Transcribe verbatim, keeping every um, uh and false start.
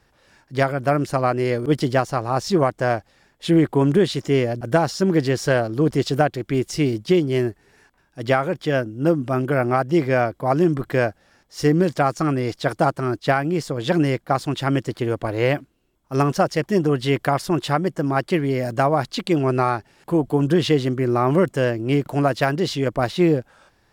Jagar Dharamsala ne Vichi Jasa Lasi Wata Shiwi Kumdu Shiti Da Simgajis Luti Chida Tipi Tsi Jinin Jagar Cha Num Bangar Ngadiga Kualimbuka Semil Tatsang ne Chaktatang Changi So Jagni Kasong Chamit Chiriyo Pare. Langsa Cheptin Doji Kasong Chamit Machiri Dawa Chiking Wana Ku Kumdu Shejimbi Langwart Ngi Kongla Chandi Shiyo Pashi